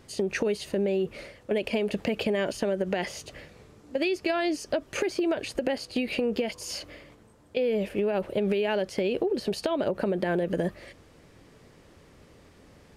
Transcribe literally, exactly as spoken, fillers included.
some choice for me when it came to picking out some of the best. But these guys are pretty much the best you can get, if you will, in reality. Oh, there's some star metal coming down over there.